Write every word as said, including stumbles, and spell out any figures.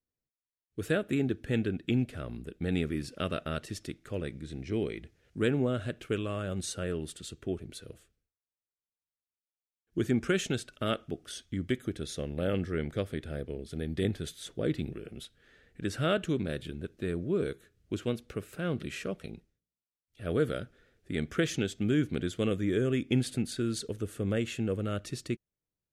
Without the independent income that many of his other artistic colleagues enjoyed, Renoir had to rely on sales to support himself. With Impressionist art books ubiquitous on lounge-room coffee tables and in dentists' waiting rooms, it is hard to imagine that their work was once profoundly shocking. However, the Impressionist movement is one of the early instances of the formation of an artistic